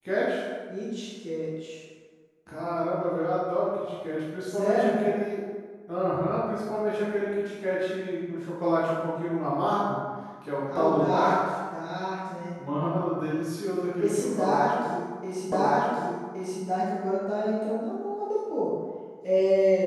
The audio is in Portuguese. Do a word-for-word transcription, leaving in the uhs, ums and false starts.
Cat? It Kat. Caramba, velho, eu adoro Kit Kat. Principalmente Sério? aquele. Aham, principalmente aquele Kit Kat com chocolate um pouquinho amargo, que é o Ah, tal o do Dark. Dark, Dark, né? Mano, delicioso aquele Esse chocolate. Dark, esse Dark, esse Dark agora tá entrando na moda, pô.